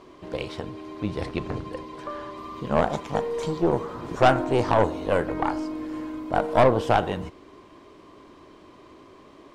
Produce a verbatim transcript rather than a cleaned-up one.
patient, we just give them that. You know, I can't tell you frankly how hard it was, but all of a sudden